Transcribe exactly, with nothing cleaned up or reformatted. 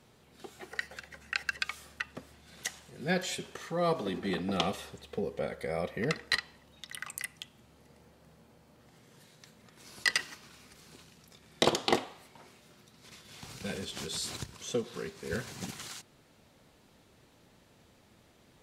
And that should probably be enough. Let's pull it back out here. That is just soap right there.